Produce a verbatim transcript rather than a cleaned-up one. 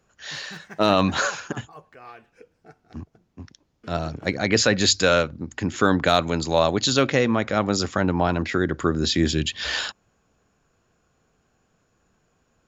um, oh, God. uh, I, I guess I just uh, confirmed Godwin's law, which is okay. Mike Godwin's a friend of mine. I'm sure he'd approve this usage.